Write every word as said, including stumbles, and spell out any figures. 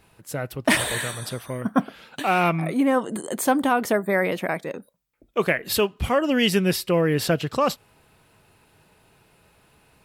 It's, that's what the purple Germans are for. Um, you know, some dogs are very attractive. Okay, so part of the reason this story is such a cluster